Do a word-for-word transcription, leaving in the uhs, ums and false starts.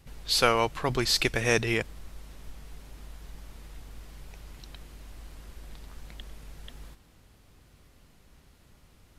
so I'll probably skip ahead here.